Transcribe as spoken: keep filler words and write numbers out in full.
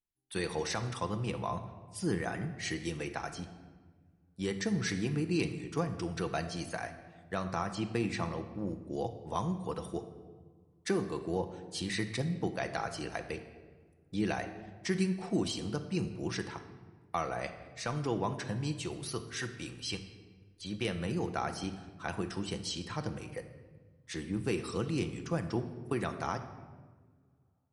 最后商朝的灭亡自然是因为妲己。也正是因为《列女传》中这般记载，让妲己背上了误国亡国的祸。这个锅其实真不该妲己来背。一来制定酷刑的并不是他，二来商纣王沉迷酒色是秉性，即便没有妲己还会出现其他的美人。至于为何《列女传》中会让妲